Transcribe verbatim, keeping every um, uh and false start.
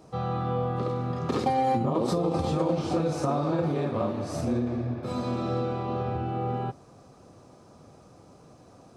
Nocą wciąż te same miewam sny.